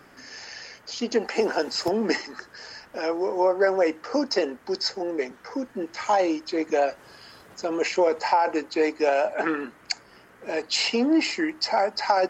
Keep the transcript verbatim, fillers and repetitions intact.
习近平很聪明，呃，我我认为 Putin 不聪明 ，Putin 太这个怎么说，他的这个嗯呃情绪，他他